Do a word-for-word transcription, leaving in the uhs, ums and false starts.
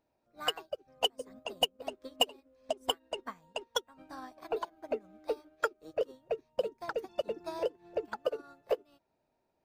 like và sẵn tiện đăng ký kênh Sắn Bậy, đồng thời anh em bình luận thêm ý kiến để kênh phát triển thêm. Cảm ơn anh em.